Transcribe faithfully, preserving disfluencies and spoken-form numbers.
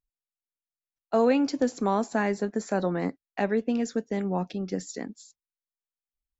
Owing to the small size of the settlement, everything is within walking distance.